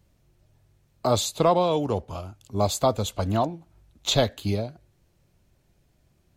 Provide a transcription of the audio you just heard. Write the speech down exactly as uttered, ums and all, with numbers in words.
Es troba a Europa: l'estat espanyol, Txèquia.